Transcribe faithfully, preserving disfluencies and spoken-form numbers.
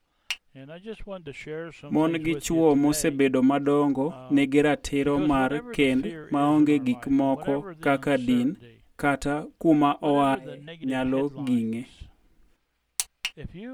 Mon gi chwo mosebedo madongo nigi ratiro mar kend maonge gik moko kaka din kata kuma oaye nyalo ging'e.